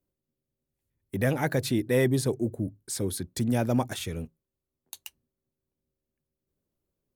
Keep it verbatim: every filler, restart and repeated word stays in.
Idan aka ce ɗaya bisa uku sau sittin ya zama ashirin.